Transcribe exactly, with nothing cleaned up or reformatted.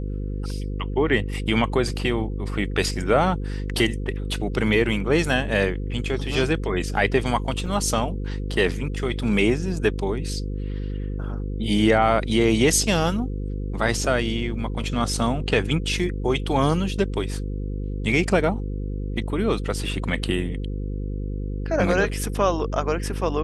Procure. E uma coisa que eu, eu fui pesquisar, que ele, te- tipo, o primeiro em inglês, né, é vinte e oito dias Uhum. depois. Aí teve uma continuação, que é vinte e oito meses depois. Aham. E, a, e aí esse ano vai sair uma continuação que é vinte e oito anos depois. E aí que legal. Fiquei curioso pra assistir como é que Cara, o agora negócio. que você falou, agora que você falou,